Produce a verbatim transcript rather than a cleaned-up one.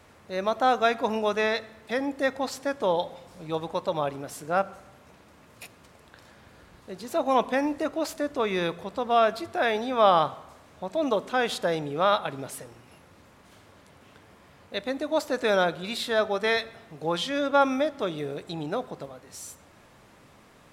また外国語でペンテコステと呼ぶこともありますが、実はこのペンテコステという言葉自体にはほとんど大した意味はありません。ペンテコステというのはギリシア語でごじゅうばんめという意味の言葉です。